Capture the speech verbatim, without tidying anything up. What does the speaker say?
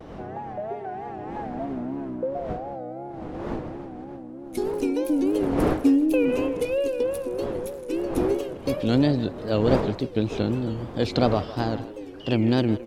Los lunes, ahora que estoy pensando, es trabajar, terminar